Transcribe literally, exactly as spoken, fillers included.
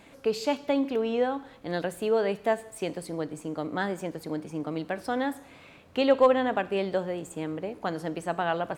que ya está incluido en el recibo de estas ciento cincuenta y cinco, más de ciento cincuenta y cinco mil personas que lo cobran a partir del dos de diciembre, cuando se empieza a pagar la